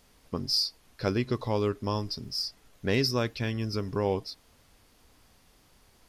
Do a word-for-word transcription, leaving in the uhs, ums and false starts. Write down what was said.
Calico-colored mountains, maze-like canyons and broad